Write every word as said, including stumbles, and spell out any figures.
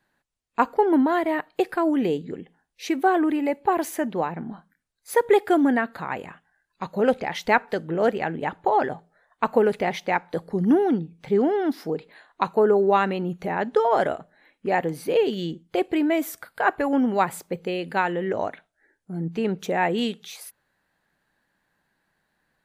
Acum marea e ca uleiul și valurile par să doarmă. Să plecăm în Acaia. Acolo te așteaptă gloria lui Apollo. Acolo te așteaptă cununi, triumfuri, acolo oamenii te adoră, iar zeii te primesc ca pe un oaspete egal lor, în timp ce aici